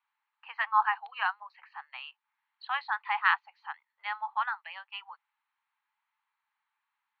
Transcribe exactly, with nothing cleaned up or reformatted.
其實我係好仰慕食神你，所以想睇下食神你有冇可能俾個機會。